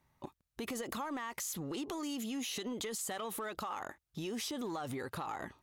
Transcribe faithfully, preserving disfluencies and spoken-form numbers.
Because at CarMax, we believe you shouldn't just settle for a car. You should love your car.